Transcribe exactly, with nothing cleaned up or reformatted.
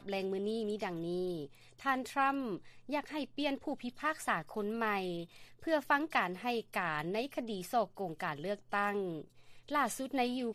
แรงมื้อนี้มีดังนี้ท่านทรัมป์อยากให้เปลี่ยนผู้พิพากษาคนใหม่เพื่อฟังการให้การในคดีฉ้อโกงการเลือกตั้งล่าสุดในยู